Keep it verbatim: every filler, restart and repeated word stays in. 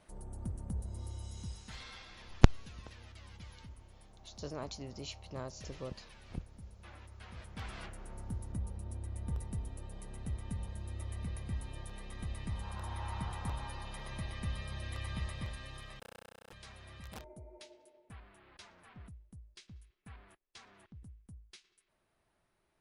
Что значит две тысячи пятнадцатый год?